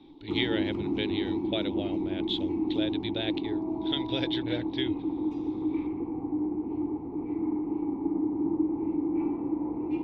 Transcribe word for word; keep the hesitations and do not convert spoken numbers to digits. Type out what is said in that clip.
But here, I haven't been here in quite a while, Matt, so I'm glad to be back here. I'm glad you're back, too.